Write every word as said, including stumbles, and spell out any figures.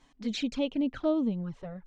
Did she take any clothing with her?